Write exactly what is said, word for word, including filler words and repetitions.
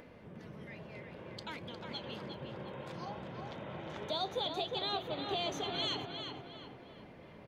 Right here. Alright, no, let me, let me, let me. Delta taking off from K S M F.